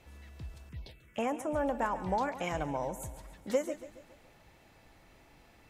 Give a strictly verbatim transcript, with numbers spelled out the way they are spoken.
And to learn about more animals, visit